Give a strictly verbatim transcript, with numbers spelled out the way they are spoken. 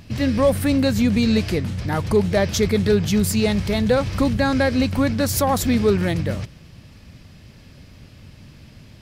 Eating bro fingers you be licking. Now cook that chicken till juicy and tender. Cook down that liquid, the sauce we will render.